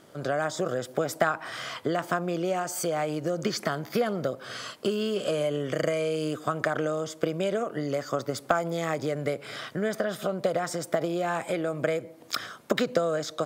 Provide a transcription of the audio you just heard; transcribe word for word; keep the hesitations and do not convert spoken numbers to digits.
Contra su respuesta, la familia se ha ido distanciando y el rey Juan Carlos primero, lejos de España, allende nuestras fronteras, estaría el hombre un poquito escocés.